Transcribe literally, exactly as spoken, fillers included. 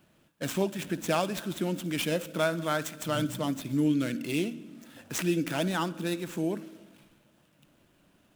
Es folgt die Spezialdiskussion zum Geschäft dreiunddreißig zweiundzwanzig null neun E. Es liegen keine Anträge vor.